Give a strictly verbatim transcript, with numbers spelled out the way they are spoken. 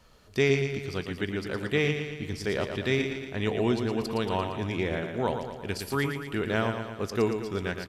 day, because I do videos every day, you can stay up to date, and you'll always know what's going on in the A I world. It is free, do it now, let's go to the next.